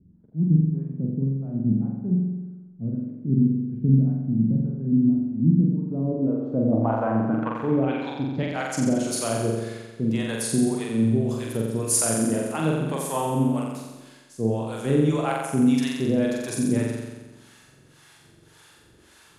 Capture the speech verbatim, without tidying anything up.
Gutes für Inflationszahlen sind Aktien, aber dann gibt es eben bestimmte Aktien, die besser sind, manche, die nicht so gut laufen. Da muss man auch mal sein, sein Portfolio angucken. Tech-Aktien beispielsweise tendieren dazu, in Hochinflationszeiten mehr als andere performen, und so Value-Aktien, niedrig bewertet, das sind eher